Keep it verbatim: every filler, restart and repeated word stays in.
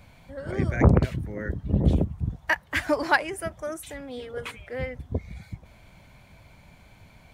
What are you backing up for? Uh, why are you so close to me? It was good.